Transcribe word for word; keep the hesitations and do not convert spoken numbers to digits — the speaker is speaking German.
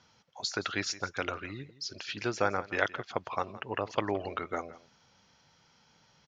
Aus der Dresdner Galerie sind viele seiner Werke verbrannt oder verloren gegangen.